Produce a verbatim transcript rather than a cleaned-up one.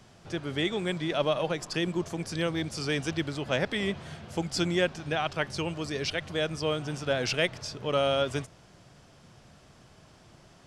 Bewegungen, die aber auch extrem gut funktionieren, um eben zu sehen, sind die Besucher happy, funktioniert eine Attraktion, wo sie erschreckt werden sollen, sind sie da erschreckt oder sind